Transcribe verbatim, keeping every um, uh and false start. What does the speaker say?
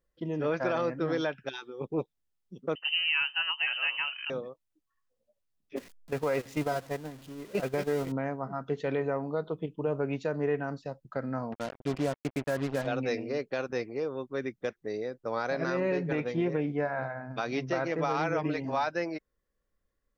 के लिए सोच लटका रहा रहे हूँ हैं तुम्हें ना। लटका दूँ। तो देखो ऐसी बात है ना कि अगर मैं वहां पे चले जाऊंगा तो फिर पूरा बगीचा मेरे नाम से आपको करना होगा, जो कि आपके पिताजी कर चाहेंगे नहीं। देंगे कर देंगे, वो कोई दिक्कत नहीं है, तुम्हारे अरे नाम पे ही कर देखिए देंगे। भैया, बागीचे के बातें बड़ी बाहर हम बड़ी हैं। लिखवा देंगे।